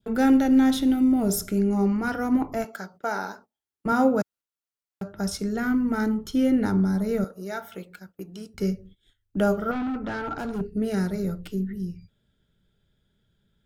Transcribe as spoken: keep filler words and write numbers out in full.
Uganda National Mosque ing'om maromo eka apar ma owero pach lam mantie namba ariyo i Afrika pidite dok romo dano aluf mia ariyo kiwiye.